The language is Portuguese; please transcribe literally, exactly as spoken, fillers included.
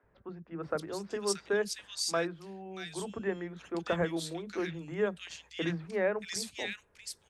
positiva, sabe? Eu não sei você, mas o grupo de amigos que eu carrego muito hoje em dia, eles vieram principalmente